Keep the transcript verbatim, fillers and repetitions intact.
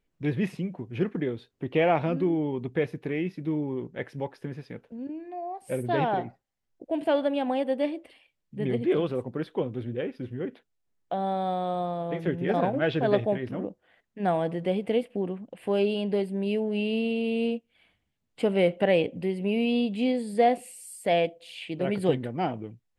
dois mil e cinco, juro por Deus. Porque era a RAM hum. do, do P S três e do Xbox trezentos e sessenta. Nossa! Era D D R três. O computador da minha mãe é D D R três. D D R três. Meu Deus, ela comprou isso quando? dois mil e dez? dois mil e oito? Uh, Tem certeza? Não, não é G D D R três, comprou... não? Não, é D D R três puro. Foi em dois mil e... Deixa eu ver, peraí. dois mil e dezessete, dois mil e dezoito. Será que eu tô enganado?